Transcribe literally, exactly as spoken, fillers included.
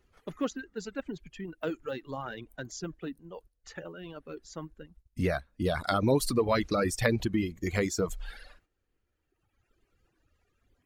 Of course, there's a difference between outright lying and simply not telling about something. Yeah, yeah. Uh, most of the white lies tend to be the case of